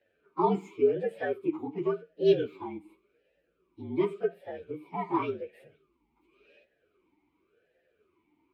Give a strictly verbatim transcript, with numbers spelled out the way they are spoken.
Ausführen, das heißt, die Gruppe dort ebenfalls in das Verzeichnis hereinwechseln.